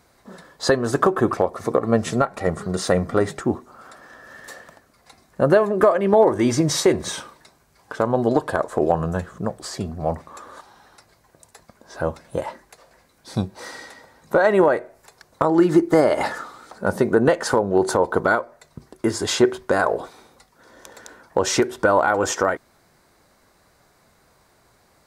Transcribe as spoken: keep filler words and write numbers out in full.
Same as the cuckoo clock. I forgot to mention that came from the same place too. Now they haven't got any more of these in since, because I'm on the lookout for one and they've not seen one. So yeah. But anyway, I'll leave it there. I think the next one we'll talk about is the ship's bell, or ship's bell hour strike.